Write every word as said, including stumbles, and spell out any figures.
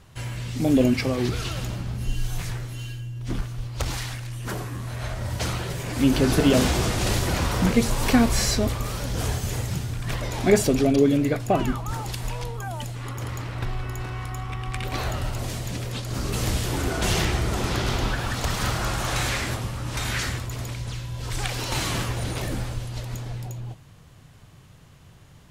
Mondo non c'ho la U. Minchia, Zrial. Ma che cazzo? Ma che sto giocando con gli handicappati?